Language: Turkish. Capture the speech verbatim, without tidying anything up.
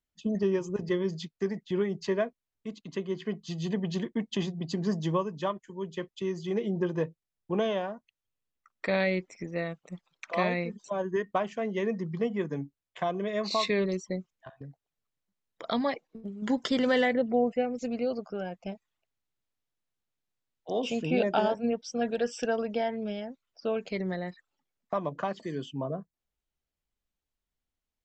Çince yazılı cevizcikleri ciro içeren iç içe geçmiş cicili bicili üç çeşit biçimsiz cıvalı cam çubuğu cep çeyizciğine indirdi. Bu ne ya? Gayet güzeldi. Gayet de Gayet. güzeldi. Ben şu an yerin dibine girdim. Kendime en fazla Şöyle söyleyeyim. yani. Ama bu kelimelerde boğulacağımızı biliyorduk zaten. Olsun Çünkü yine de ağzın yapısına göre sıralı gelmeyen zor kelimeler. tamam, kaç veriyorsun bana?